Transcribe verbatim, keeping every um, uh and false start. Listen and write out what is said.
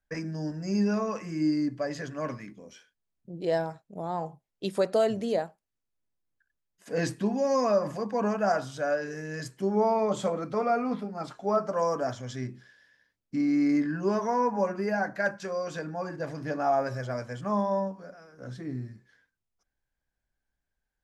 Reino Unido y países nórdicos. Ya, wow. ¿Y fue todo el día? Estuvo, fue por horas, o sea, estuvo sobre todo la luz unas cuatro horas o así. Y luego volvía a cachos, el móvil te funcionaba a veces, a veces no, así.